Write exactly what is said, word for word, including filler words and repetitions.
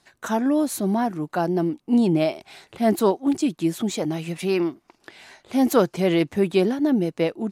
Carlos Somaruka nam nine lenzo unji gi sungshe na yuprim. Lenzo tere pyoge lana mebe